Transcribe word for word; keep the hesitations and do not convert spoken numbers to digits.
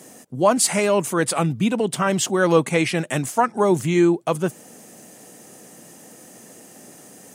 once hailed for its unbeatable Times Square location and front row view of the